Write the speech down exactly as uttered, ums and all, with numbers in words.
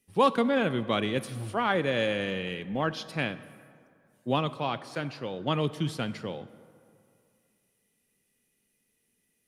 Welcome in, everybody. It's Friday, March tenth, one o'clock Central, one oh two Central.